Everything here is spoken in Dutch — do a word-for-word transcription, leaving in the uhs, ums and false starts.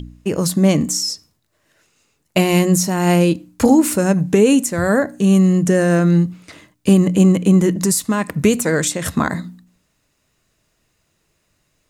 als mens. En zij proeven beter in de, in, in, in de, de smaak bitter, zeg maar.